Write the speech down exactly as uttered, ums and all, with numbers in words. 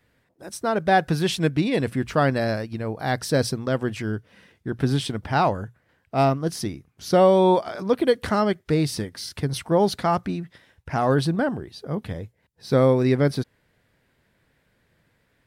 That's not a bad position to be in if you're trying to, you know, access and leverage your, your position of power. Um, let's see. So uh, looking at comic basics, can Skrulls copy powers and memories? Okay. So the events is